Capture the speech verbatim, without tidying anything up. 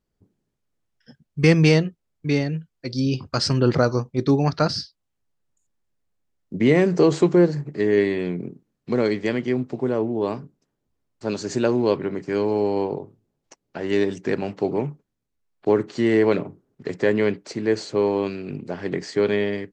Bien, bien, bien, aquí pasando el rato. ¿Y tú cómo estás? Bien, todo súper. Eh, bueno, hoy día me quedó un poco la duda. O sea, no sé si la duda, pero me quedó ayer el tema un poco. Porque, bueno, este año en Chile son las elecciones